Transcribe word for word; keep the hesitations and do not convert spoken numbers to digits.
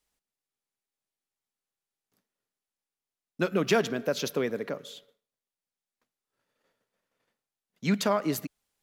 No, no judgment, that's just the way that it goes. Utah is the